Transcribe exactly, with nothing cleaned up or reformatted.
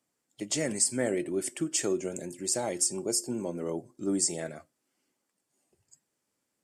DeJean is married with two children and resides in Western Monroe, Louisiana.